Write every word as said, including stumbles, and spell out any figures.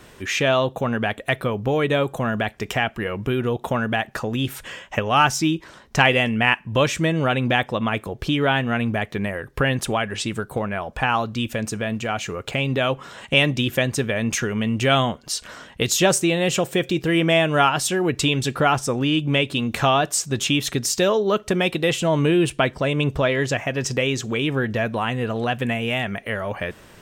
Shell, cornerback Echo Boydo, cornerback DiCaprio Bootle, cornerback Khalif Helasi, tight end Matt Bushman, running back LaMichael Pirine, running back Deneric Prince, wide receiver Cornell Powell, defensive end Joshua Kendo, and defensive end Truman Jones. It's just the initial fifty-three man roster with teams across the league making cuts. The Chiefs could still look to make additional moves by claiming players ahead of today's waiver deadline at eleven a.m. Arrowhead.